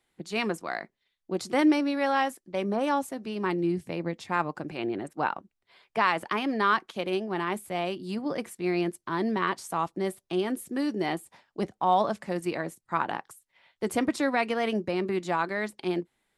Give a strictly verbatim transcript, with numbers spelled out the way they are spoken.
pajamas were, which then made me realize they may also be my new favorite travel companion as well. Guys, I am not kidding when I say you will experience unmatched softness and smoothness with all of Cozy Earth's products. The temperature-regulating bamboo joggers and